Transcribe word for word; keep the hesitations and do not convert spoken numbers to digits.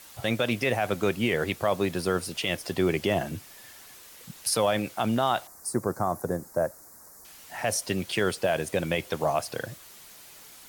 nothing, but he did have a good year. He probably deserves a chance to do it again. So I'm I'm not super confident that Heston Kjerstad is going to make the roster.